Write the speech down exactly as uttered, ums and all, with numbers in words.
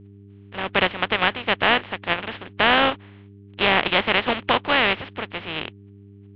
la operación matemática, tal, sacar el resultado y, a, y hacer eso un poco de veces, porque si